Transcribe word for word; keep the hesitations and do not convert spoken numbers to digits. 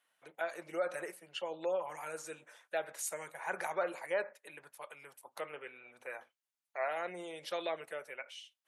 دلوقتي هنقفل ان شاء الله، هروح انزل لعبه السمكه، هرجع بقى للحاجات اللي بتف... اللي بتفكرني بالبتاع، يعني ان شاء الله اعمل كده ما تقلقش.